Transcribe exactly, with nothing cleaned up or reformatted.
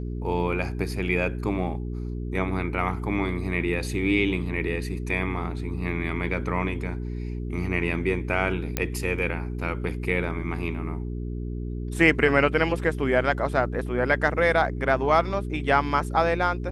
o la especialidad como, digamos, en ramas como ingeniería civil, ingeniería de sistemas, ingeniería mecatrónica, ingeniería ambiental, etcétera, hasta pesquera, me imagino, ¿no? Sí, primero tenemos que estudiar la, o sea, estudiar la carrera, graduarnos y ya más adelante